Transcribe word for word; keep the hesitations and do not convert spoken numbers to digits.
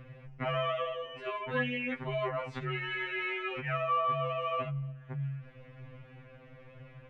And away for Australia.